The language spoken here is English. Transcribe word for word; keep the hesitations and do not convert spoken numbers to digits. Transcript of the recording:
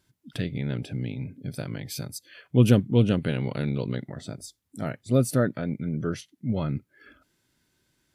taking them to mean, if that makes sense. We'll jump we'll jump in and, we'll, and it'll make more sense. All right, so let's start in, in verse one.